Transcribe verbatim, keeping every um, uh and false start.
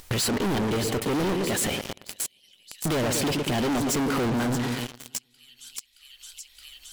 som ingen vet att ville locka sig. Deras lycka hade nått sin kulmen